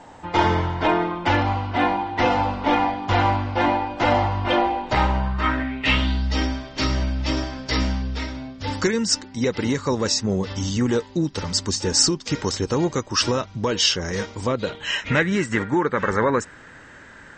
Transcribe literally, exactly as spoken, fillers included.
В Крымск я приехал восьмого июля утром, спустя сутки после того, как ушла большая вода. На въезде в город образовалась